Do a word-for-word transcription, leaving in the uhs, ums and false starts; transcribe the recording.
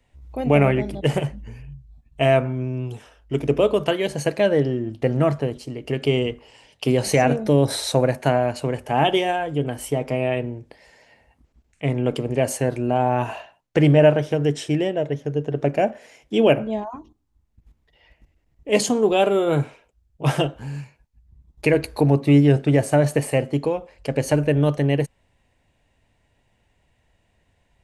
Bueno, Cuéntame, yo qui- cuéntame. em, lo que te puedo contar yo es acerca del, del norte de Chile. Creo que, que yo sé Sí, harto sobre esta, sobre esta área. Yo nací acá en, en lo que vendría a ser la primera región de Chile, la región de Tarapacá. Y bueno, ya. es un lugar, creo que como tú, y yo- tú ya sabes, desértico, que a pesar de no tener